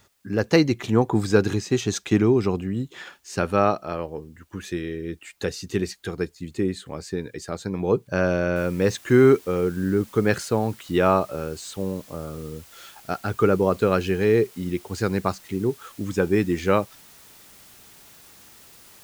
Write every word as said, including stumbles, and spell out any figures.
La taille des clients que vous adressez chez Skello aujourd'hui, ça va alors du coup, c'est tu tu as cité les secteurs d'activité, ils sont assez ils sont assez nombreux. Heu, mais est-ce que, heu, le commerçant qui a, heu, son, heu, un un collaborateur à gérer, il est concerné par Skello? Ou vous avez déjà